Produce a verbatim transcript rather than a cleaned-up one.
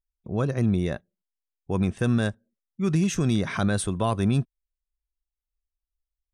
والعلمية، ومن ثم يدهشني حماس البعض منك